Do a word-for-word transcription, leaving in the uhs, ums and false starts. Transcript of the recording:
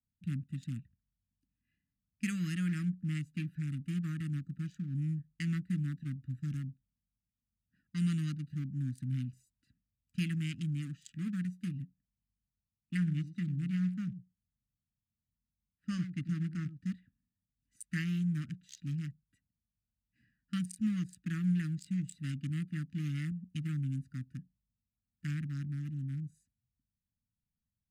Femte skjell. Gråere og langt mer stillferdig var denne okkupasjonen enn man kunne ha trodd på forhånd. Om man nå hadde trodd noe som helst. Til og med inne i Oslo var det stille. Lange stunder i alle fall. Folketomme gater, stein og ødslighet. Han småsprang langs husveggene til atelieret i Dronningens gate. Der var maleriene hans.